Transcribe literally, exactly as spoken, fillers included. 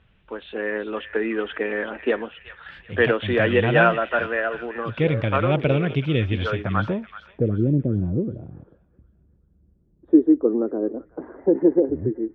pues eh, los pedidos que hacíamos. Pero sí, ayer ya a la tarde algunos... ¿Qué? ¿Encadenada? Perdona, ¿qué quiere decir exactamente? ¿Te lo habían encadenado? Sí, sí, con una cadena. sí, sí.